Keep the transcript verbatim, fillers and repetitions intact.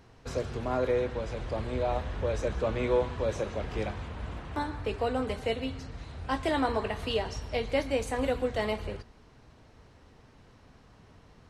Puede ser tu madre, puede ser tu amiga, puede ser tu amigo, puede ser cualquiera. De colon, de cervix, hazte las mamografías, el test de sangre oculta en heces.